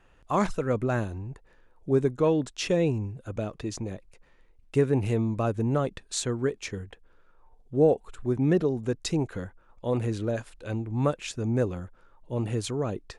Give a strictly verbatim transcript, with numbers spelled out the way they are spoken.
Arthur a Bland, with a gold chain about his neck, given him by the knight Sir Richard, walked with Middle the tinker on his left and Much the miller on his right.